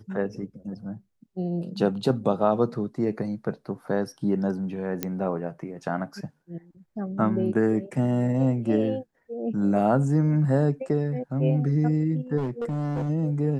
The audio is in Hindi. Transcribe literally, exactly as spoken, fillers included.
फैज़ी की नज़्म है, जब जब बगावत होती है कहीं पर तो फैज़ की ये नज़्म जो है जिंदा हो जाती है अचानक से। हम हम देखेंगे, लाजिम है कि हम भी देखेंगे,